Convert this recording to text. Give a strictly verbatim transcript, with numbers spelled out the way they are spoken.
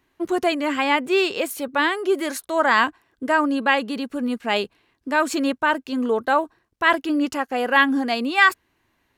आं फोथायनो हाया दि एसेबां गिदिर स्ट'रआ गावनि बायगिरिफोरनिफ्राय गावसिनि पार्किं ल'टआव पार्किंनि थाखाय रां होनायनि आसा खालामो!